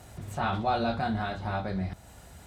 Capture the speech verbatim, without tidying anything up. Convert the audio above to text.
สามวันแล้วกันหาช้าไปไหม